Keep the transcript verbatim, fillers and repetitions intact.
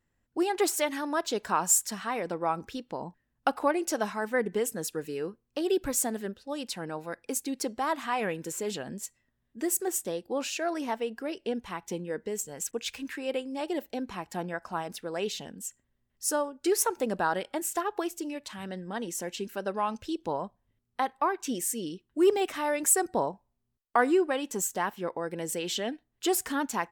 We understand how much it costs to hire the wrong people. According to the Harvard Business Review, eighty percent of employee turnover is due to bad hiring decisions. This mistake will surely have a great impact in your business, which can create a negative impact on your clients' relations. So do something about it and stop wasting your time and money searching for the wrong people. At R T C, we make hiring simple. Are you ready to staff your organization? Just contact